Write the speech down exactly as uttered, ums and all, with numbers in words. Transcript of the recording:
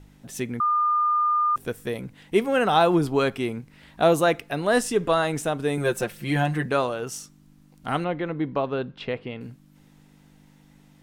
Signum the thing. Even when I was working, I was like, unless you're buying something that's a few hundred dollars, I'm not going to be bothered checking.